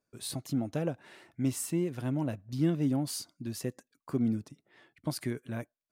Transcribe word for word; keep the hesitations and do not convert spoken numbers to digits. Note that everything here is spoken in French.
sentimentale, mais c'est vraiment la bienveillance de cette communauté. Je pense que la